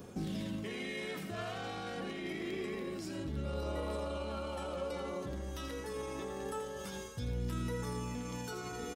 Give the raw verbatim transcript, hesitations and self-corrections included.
if that isn't love.